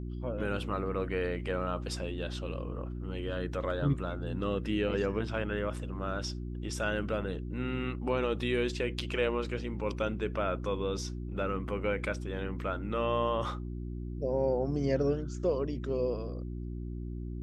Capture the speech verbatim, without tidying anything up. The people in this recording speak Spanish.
Joder. Menos mal, bro, que, que era una pesadilla solo, bro. Me quedé ahí todo rayado en plan de, no, tío, yo pensaba que no iba a hacer más. Y estaban en plan de, mmm, bueno, tío, es que aquí creemos que es importante para todos dar un poco de castellano. En plan, no. No, mierda, un histórico.